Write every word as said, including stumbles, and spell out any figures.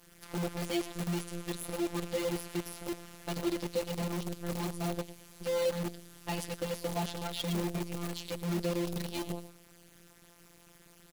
Хозяйство вместе с персоналом отдали спецу. Подходит итоги дорожных работ за год. Делает тут. А если колесо ваше марширует, видимо, очередную дорожную яму?